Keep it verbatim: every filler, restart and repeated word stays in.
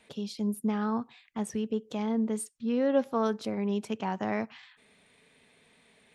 Notifications now as we begin this beautiful journey together.